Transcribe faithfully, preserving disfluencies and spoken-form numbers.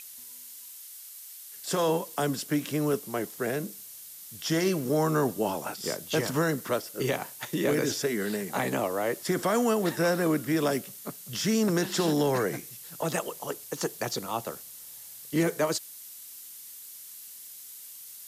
So I'm speaking with my friend, J. Warner Wallace. Yeah, Jim. That's very impressive. Yeah. yeah Way to say your name. I know, right? See, if I went with that, it would be like Jean Mitchell Laurie. oh, that oh, that's, a, that's an author. Yeah, that was...